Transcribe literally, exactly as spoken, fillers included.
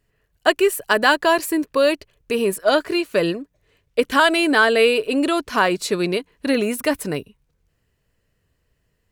أکِس اداکار سٕنٛدۍ پٲٹھۍ تہنٛز ٲخری فلم اِتھانے نالیے انگِروتھٲے چھِ وُنہِ ریلیز گژھنَے۔